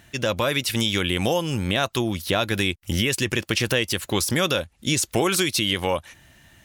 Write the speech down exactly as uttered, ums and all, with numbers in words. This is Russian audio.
и добавить в нее лимон, мяту, ягоды. Если предпочитаете вкус меда, используйте его.